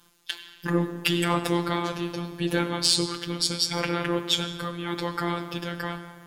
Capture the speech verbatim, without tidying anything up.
Rukki advokaadid on pidevas suhtluses härra Rodtšenkovi advokaatidega.